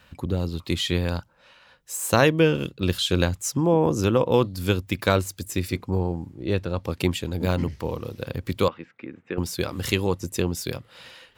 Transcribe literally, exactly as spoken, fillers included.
הנקודה הזאת היא שהסייבר לכשלעצמו זה לא עוד ורטיקל ספציפי כמו יתר הפרקים שנגענו פה, לא יודע, פיתוח עסקי זה ציר מסוים, מחירות זה ציר מסוים.